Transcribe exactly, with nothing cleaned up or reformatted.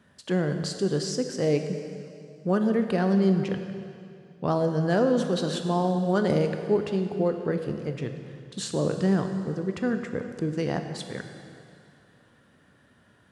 Stern stood a six-egg, one hundred gallon engine, while in the nose was a small one-egg, fourteen quart braking engine to slow it down for the return trip through the atmosphere.